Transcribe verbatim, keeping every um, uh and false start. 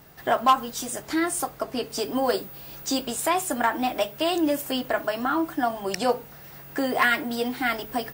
ระบบวิชิตท่าสกปรกจิตมวยจีพิเศษสำหรับเนี่ยได้เก้งเลือฟีประใบเมาขนมมวยยุกคืออาจมีนหานิภัย